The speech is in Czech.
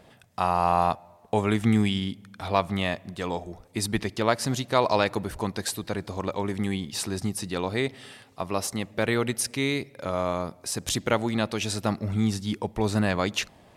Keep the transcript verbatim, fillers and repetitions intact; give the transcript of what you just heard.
a ovlivňují hlavně dělohu. I zbytek těla, jak jsem říkal, ale jakoby v kontextu tady tohohle ovlivňují sliznici dělohy a vlastně periodicky uh, se připravují na to, že se tam uhnízdí oplozené vajíčko.